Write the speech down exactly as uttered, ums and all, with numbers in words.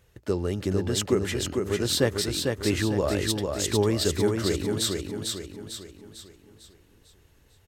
The link in the, the, description, in the description for the sexy, for the sexy visualized, visualized stories of your dreams.